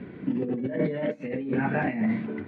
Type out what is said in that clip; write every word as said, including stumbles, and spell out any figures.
Guru belajar seri H K M.